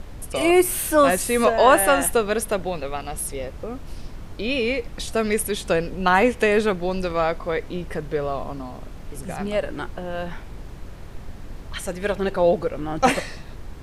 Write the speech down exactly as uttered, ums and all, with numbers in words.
Isuse! Znači ima osamsto vrsta bundeva na svijetu. I šta misliš što je najteža bundeva koja je ikad bila ono izgajana? Izmjerena. Uh, a sad je vjerojatno neka ogromna.